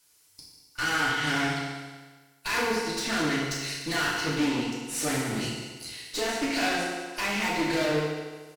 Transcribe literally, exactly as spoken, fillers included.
Uh-huh. I was determined not to be friendly. Just because I had to go